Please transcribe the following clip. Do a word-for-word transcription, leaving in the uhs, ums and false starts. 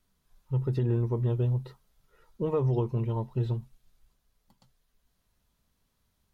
reprit-il d'une voix bienveillante, on va vous reconduire en prison.